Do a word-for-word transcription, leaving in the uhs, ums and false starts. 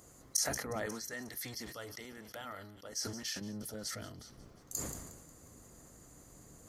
Sakurai was then defeated by David Baron by submission in the first round.